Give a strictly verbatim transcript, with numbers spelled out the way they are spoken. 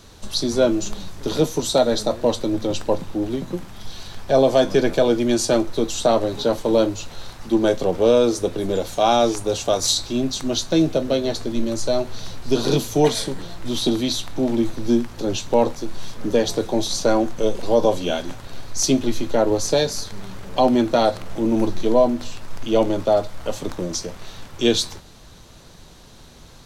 Precisamos de reforçar esta aposta no transporte público. Ela vai ter aquela dimensão que todos sabem, que já falamos do Metrobus, da primeira fase, das fases seguintes, mas tem também esta dimensão de reforço do serviço público de transporte desta concessão uh, rodoviária. Simplificar o acesso, aumentar o número de quilómetros e aumentar a frequência. Este